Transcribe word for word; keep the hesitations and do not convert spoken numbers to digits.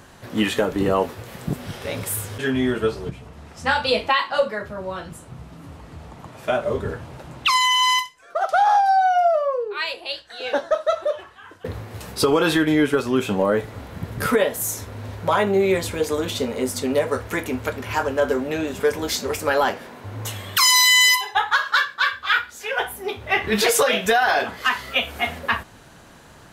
You just gotta be held. Thanks. What's your New Year's resolution? To not be a fat ogre for once. A fat ogre? I hate you. So what is your New Year's resolution, Lori? Chris, my New Year's resolution is to never freaking freaking have another New Year's resolution the rest of my life. She wasn't even. You're just like Dad.